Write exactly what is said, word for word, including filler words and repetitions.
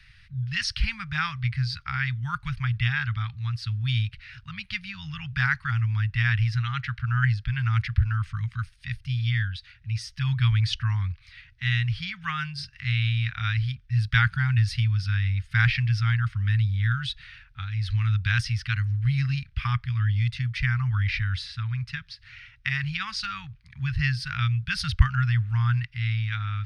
This came about because I work with my dad about once a week. Let me give you a little background on my dad. He's an entrepreneur. He's been an entrepreneur for over fifty years, and he's still going strong. And he runs a, uh, he, his background is he was a fashion designer for many years. Uh, he's one of the best. He's got a really popular YouTube channel where he shares sewing tips. And he also, with his um, business partner, they run a uh,